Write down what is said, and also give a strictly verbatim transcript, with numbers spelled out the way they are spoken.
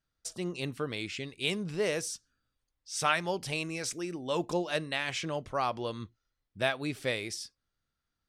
information in this simultaneously local and national problem that we face